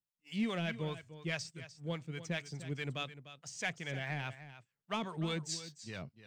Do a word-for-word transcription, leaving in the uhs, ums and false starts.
you and I both guessed the one for the Texans within about a second and a half. Robert Woods, yeah.